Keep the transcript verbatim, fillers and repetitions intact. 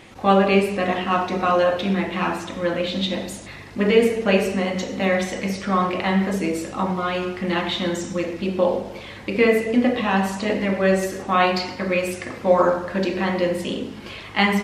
qualities that I have developed in my past relationships. With this placement, there's a strong emphasis on my connections with people, because in the past there was quite a risk for codependency. And